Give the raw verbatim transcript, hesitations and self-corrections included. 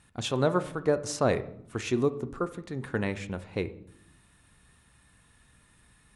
I shall never forget the sight, for she looked the perfect incarnation of hate.